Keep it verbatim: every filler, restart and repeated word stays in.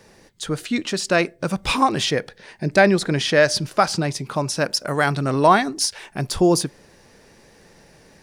to a future state of a partnership. And Daniel's going to share some fascinating concepts around an alliance and tours of